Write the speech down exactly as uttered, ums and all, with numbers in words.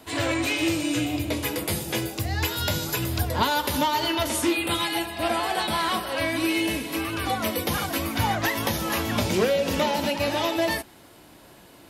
أقمع المسيمة على الكرة لغاقرني